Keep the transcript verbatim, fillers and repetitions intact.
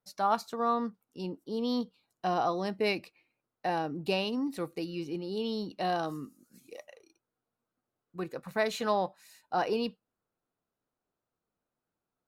testosterone in any uh, Olympic um, games, or if they use in any um, with a professional, uh, any